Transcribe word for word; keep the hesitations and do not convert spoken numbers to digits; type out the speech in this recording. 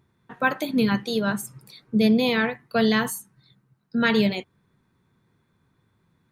las partes negativas de Near con las marionetas.